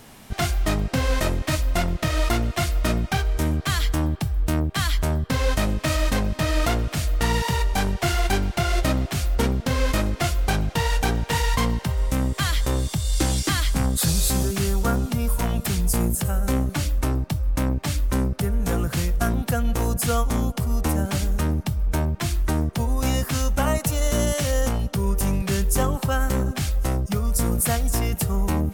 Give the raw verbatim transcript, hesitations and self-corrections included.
在街头